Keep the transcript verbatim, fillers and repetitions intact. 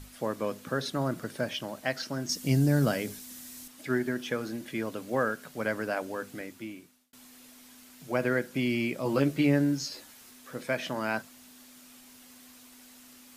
for both personal and professional excellence in their life through their chosen field of work, whatever that work may be. Whether it be Olympians, professional athletes,